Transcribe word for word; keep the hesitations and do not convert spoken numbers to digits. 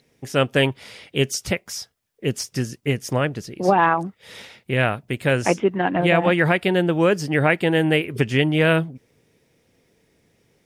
something, it's ticks. It's it's Lyme disease. Wow. Yeah, because I did not know. Yeah, that. Well, you're hiking in the woods and you're hiking in the Virginia